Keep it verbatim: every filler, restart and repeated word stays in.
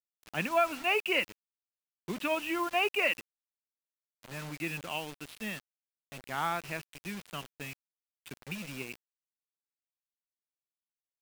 I knew I was naked. Who told you you were naked? And then we get into all of the sin. And God has to do something to mediate.